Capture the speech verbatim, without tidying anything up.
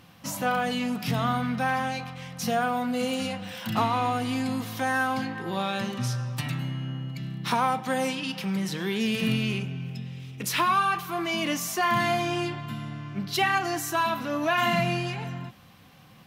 Thought you come back, tell me all you found was heartbreak and misery. It's hard for me to say, I'm jealous of the way